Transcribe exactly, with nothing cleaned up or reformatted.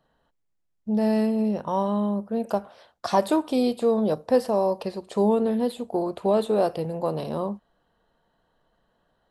네, 아, 그러니까 가족이 좀 옆에서 계속 조언을 해주고 도와줘야 되는 거네요.